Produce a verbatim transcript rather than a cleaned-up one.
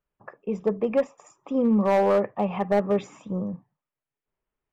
is the biggest steamroller I have ever seen.